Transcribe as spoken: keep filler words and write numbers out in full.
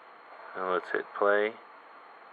Now let's hit play.